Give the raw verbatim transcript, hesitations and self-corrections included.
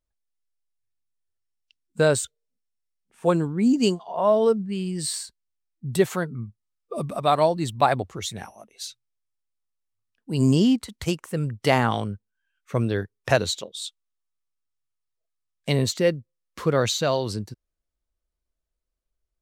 Thus, when reading all of these different, about all these Bible personalities, we need to take them down from their pedestals and instead put ourselves into